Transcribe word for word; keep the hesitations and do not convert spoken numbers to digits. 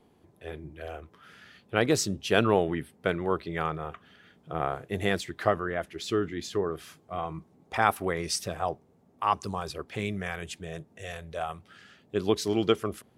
And, um, and I guess in general, we've been working on a uh, enhanced recovery after surgery sort of um, pathways to help optimize our pain management. And um, it looks a little different